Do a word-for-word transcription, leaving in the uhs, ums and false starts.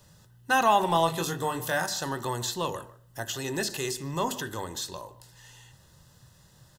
Not all the molecules are going fast, some are going slower. Actually, in this case, most are going slow.